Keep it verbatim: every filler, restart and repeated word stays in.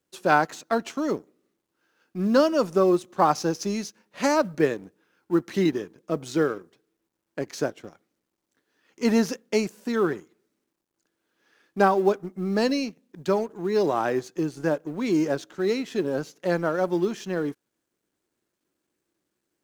facts are true. None of those processes have been repeated, observed, et cetera. It is a theory. Now, what many don't realize is that we, as creationists and our evolutionary